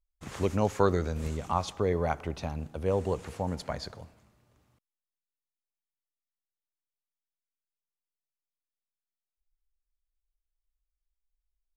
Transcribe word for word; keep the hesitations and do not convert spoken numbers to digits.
Look no further than the Osprey Raptor ten, available at Performance Bicycle.